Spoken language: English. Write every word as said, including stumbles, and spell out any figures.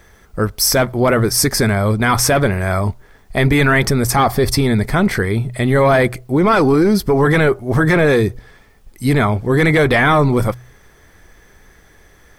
or seven, whatever, six and oh, now seven and oh, and being ranked in the top fifteen in the country. And you're like, we might lose, but we're gonna we're gonna, you know, we're gonna go down with a